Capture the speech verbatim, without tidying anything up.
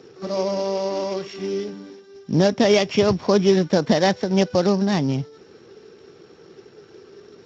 prosi. No to jak się obchodzi, to teraz to nieporównanie.